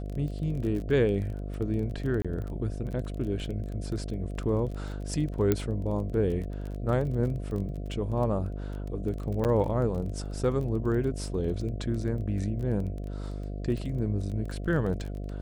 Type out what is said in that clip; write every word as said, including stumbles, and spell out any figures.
Mikinde Bay for the interior, with an expedition consisting of twelve sepoys from Bombay, nine men from Johanna of the Comoro Islands, seven liberated slaves, and two Zambezi men, taking them as an experiment.